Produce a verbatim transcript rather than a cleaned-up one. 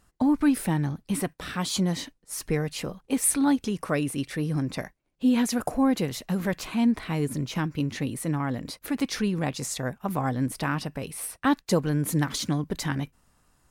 Aubrey Fennell is a passionate, spiritual, if slightly crazy tree hunter. He has recorded over ten thousand champion trees in Ireland for the Tree Register of Ireland's database at Dublin's National Botanic